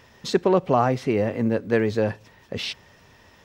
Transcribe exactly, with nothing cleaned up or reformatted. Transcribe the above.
Principle applies here in that there is a, a